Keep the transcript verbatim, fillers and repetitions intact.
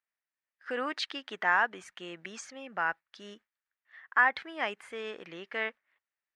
خروج کی کتاب اس کے بیسویں باب کی آٹھویں آیت سے لے کر